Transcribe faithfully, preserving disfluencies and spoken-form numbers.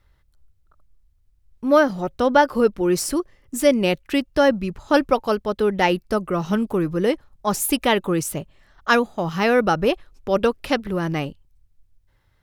মই হতবাক হৈ পৰিছো যে নেতৃত্বই বিফল প্ৰকল্পটোৰ দায়িত্ব গ্ৰহণ কৰিবলৈ অস্বীকাৰ কৰিছে আৰু সহায়ৰ বাবে পদক্ষেপ লোৱা নাই।